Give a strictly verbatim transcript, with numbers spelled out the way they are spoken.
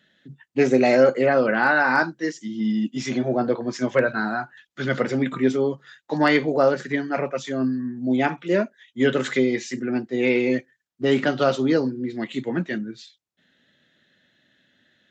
desde la era dorada antes y, y siguen jugando como si no fuera nada. Pues me parece muy curioso cómo hay jugadores que tienen una rotación muy amplia y otros que simplemente dedican toda su vida a un mismo equipo, ¿me entiendes?